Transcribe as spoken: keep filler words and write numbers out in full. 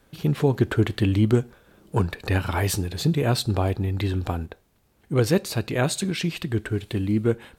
vor Getötete Liebe und Der Reisende. Das sind die ersten beiden in diesem Band. Übersetzt hat die erste Geschichte, Getötete Liebe,